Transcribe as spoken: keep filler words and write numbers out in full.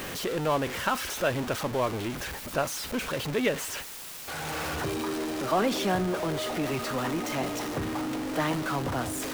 Welche enorme Kraft dahinter verborgen liegt, das besprechen wir jetzt. Räuchern und Spiritualität. Dein Kompass